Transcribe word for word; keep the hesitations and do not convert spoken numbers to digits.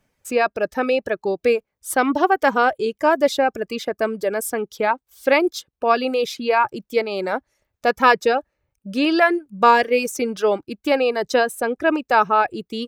स्य प्रथमे प्रकोपे सम्भवतः एकादश प्रतिशतं जनसङ्ख्या फ्रेञ्च् पालिनेशिया इत्यनेन, तथा च गिलन् बार्रे सिण्ड्रोम् इत्यनेन च सङ्क्रमिताः इति